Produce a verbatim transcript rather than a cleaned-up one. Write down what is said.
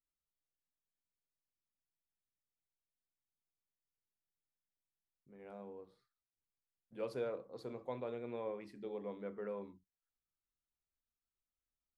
Mira vos. Yo hace, hace unos cuantos años que no visito Colombia, pero